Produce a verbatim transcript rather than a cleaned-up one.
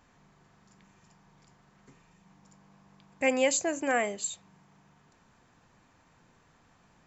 конечно знаешь